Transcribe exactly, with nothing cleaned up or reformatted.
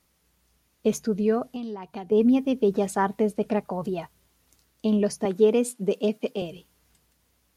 Estudió en la Academia de Bellas Artes de Cracovia, en los talleres de Fr.